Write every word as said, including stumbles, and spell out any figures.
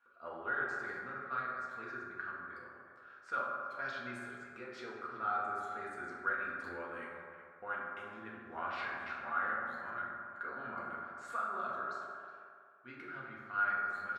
alerts to get notified as places become available. So, fashionistas, get your closet spaces ready, dwelling, or an in-unit washer and dryer. Oh my god. Sun lovers, we can help you find as much